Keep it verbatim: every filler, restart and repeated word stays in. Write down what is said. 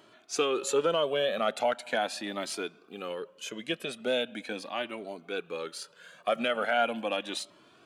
So so then I went and I talked to Cassie and I said, you know, should we get this bed? Because I don't want bed bugs. I've never had them, but I just,